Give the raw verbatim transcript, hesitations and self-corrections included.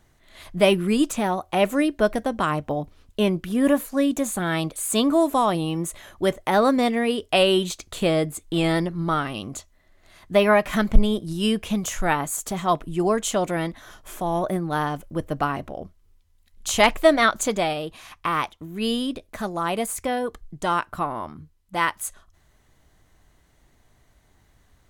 They retell every book of the Bible in beautifully designed single volumes with elementary-aged kids in mind. They are a company you can trust to help your children fall in love with the Bible. Check them out today at read kaleidoscope dot com. That's